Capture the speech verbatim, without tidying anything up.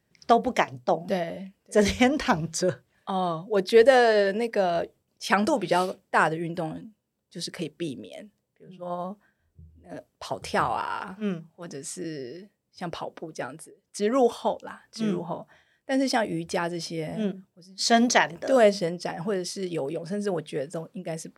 都不敢动，对，整天躺着。哦，我觉得那个强度比较大的运动就是可以避免，比如说、呃、跑跳啊，嗯，或者是像跑步这样子，植入后啦，植入后、嗯、但是像瑜伽这些，嗯，或是伸展的，对，伸展或者是游泳，甚至我觉得这种应该是